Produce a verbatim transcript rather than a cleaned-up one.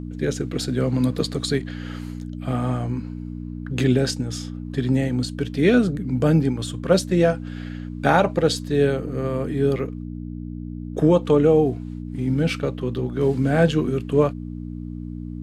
Ir prasidėjo mano tas toksai um, gilesnis tyrinėjimas pirties, bandymas suprasti ją, perprasti uh, ir kuo toliau į mišką, tuo daugiau medžių ir tuo